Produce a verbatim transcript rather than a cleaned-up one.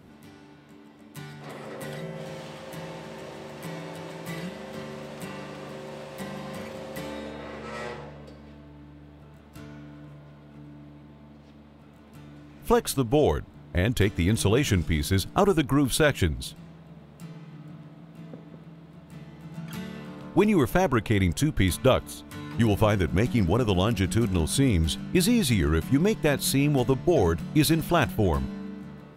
Flex the board and take the insulation pieces out of the groove sections. When you are fabricating two-piece ducts, you will find that making one of the longitudinal seams is easier if you make that seam while the board is in flat form.